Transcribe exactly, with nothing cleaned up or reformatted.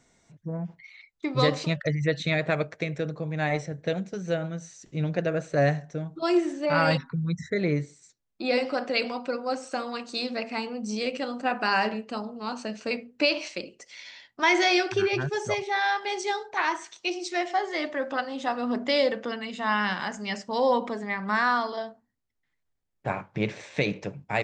Bom, Que já bom que... tinha, a gente já tinha, tava tentando combinar isso há tantos anos e nunca dava certo. Pois é. Ai, fico muito feliz. E eu encontrei uma promoção aqui, vai cair no dia que eu não trabalho, então, nossa, foi perfeito. Mas aí eu queria que você Arrasou. já me adiantasse o que que a gente vai fazer para eu planejar meu roteiro, planejar as minhas roupas, minha mala. Tá, perfeito.